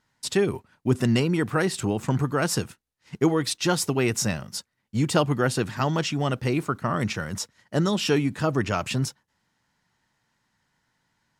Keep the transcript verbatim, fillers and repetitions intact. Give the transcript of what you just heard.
too, with the Name Your Price tool from Progressive. It works just the way it sounds. You tell Progressive how much you want to pay for car insurance, and they'll show you coverage options.